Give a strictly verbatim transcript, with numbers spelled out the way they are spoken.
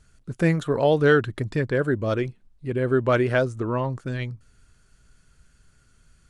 The things were all there to content everybody, yet everybody has the wrong thing.